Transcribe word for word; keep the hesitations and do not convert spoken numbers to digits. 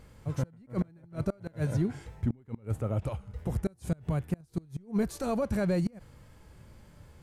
Donc, je suis comme un animateur de radio. Puis moi, comme un restaurateur. Pourtant, tu fais un podcast audio, mais tu t'en vas travailler.